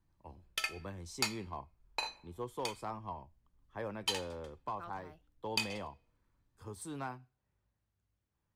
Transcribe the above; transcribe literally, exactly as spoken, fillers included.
哦，我们很幸运哈、哦，你说受伤哈、哦，还有那个爆胎都没有，可是呢，